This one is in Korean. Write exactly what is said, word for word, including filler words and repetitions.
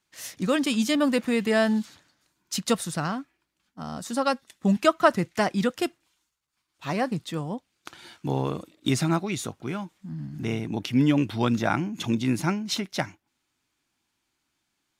이건 이제 이재명 대표에 대한 직접 수사, 아, 수사가 본격화됐다 이렇게 봐야겠죠. 뭐 예상하고 있었고요. 음. 네, 뭐 김용 부원장, 정진상 실장